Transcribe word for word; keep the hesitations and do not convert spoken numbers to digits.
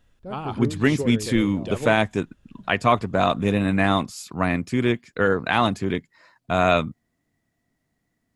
Ah, which brings me to the fact that I talked about they didn't announce Ryan Tudyk or Alan Tudyk. Uh,